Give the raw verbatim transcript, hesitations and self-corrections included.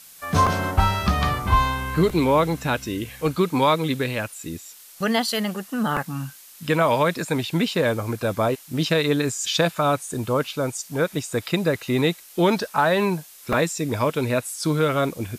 Guten Morgen, Tati. Und guten Morgen, liebe Herzis. Wunderschönen guten Morgen. Genau, heute ist nämlich Michael noch mit dabei. Michael ist Chefarzt in Deutschlands nördlichster Kinderklinik und allen fleißigen Haut- und Herz-Zuhörern und